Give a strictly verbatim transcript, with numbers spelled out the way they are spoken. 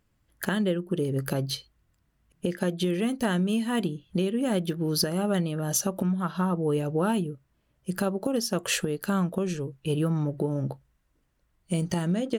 kandi erikureebeka gye. Ekagirira entaama ihari reero yagibuuza yaaba neebaasa kumuhaho aha bwoya bwayo ekabukoresa kushweka aha nkojo eri omu mugongo. Entaama egi